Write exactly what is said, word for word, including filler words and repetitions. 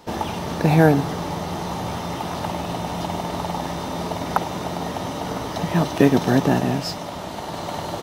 The heron. Look how big a bird that is.